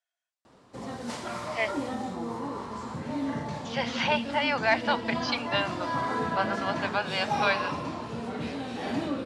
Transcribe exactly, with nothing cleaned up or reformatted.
Você senta e o garçom fica te xingando, mandando você fazer as coisas.